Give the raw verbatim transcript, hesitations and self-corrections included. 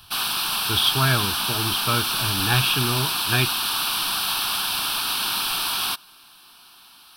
The swale forms both a national nat